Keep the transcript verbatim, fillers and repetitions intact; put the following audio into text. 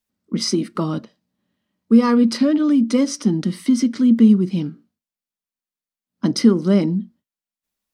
receive God. We are eternally destined to physically be with him. Until then,